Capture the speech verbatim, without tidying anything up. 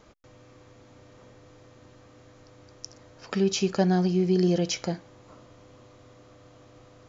включи канал ювелирочка